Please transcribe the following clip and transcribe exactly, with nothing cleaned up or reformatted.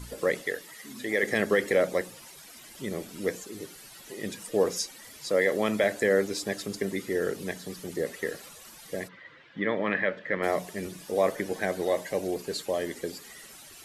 right here. So you got to kind of break it up, like, you know, with, with into fourths. So I got one back there. This next one's going to be here. The next one's going to be up here. Okay. You don't want to have to come out, and a lot of people have a lot of trouble with this fly because